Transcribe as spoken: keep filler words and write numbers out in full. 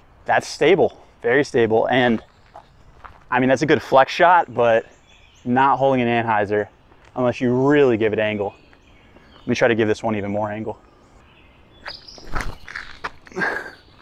that's stable, very stable. And I mean, that's a good flex shot, but not holding an anhyzer unless you really give it angle. Let me try to give this one even more angle.